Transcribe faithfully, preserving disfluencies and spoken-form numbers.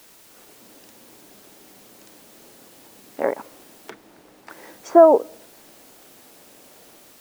There we go. So